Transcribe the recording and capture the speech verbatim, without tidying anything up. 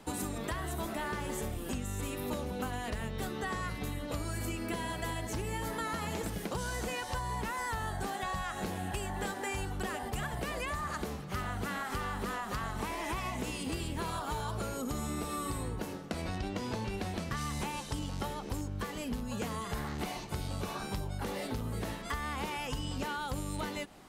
Uso das vocais e se for para cantar, use cada dia mais. Use para adorar e também pra gargalhar. Ha ha ha ha ha, é, é, hi, hi, ho, ho, hu, hu. A, E, I, O, U, aleluia. A, E, I, O, U, aleluia.